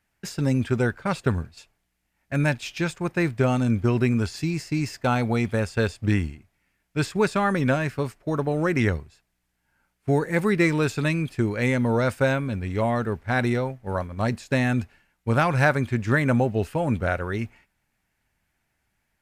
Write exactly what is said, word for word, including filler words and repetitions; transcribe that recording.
listening to their customers. And that's just what they've done in building the C C Skywave S S B, the Swiss Army knife of portable radios. For everyday listening to A M or F M in the yard or patio or on the nightstand without having to drain a mobile phone battery,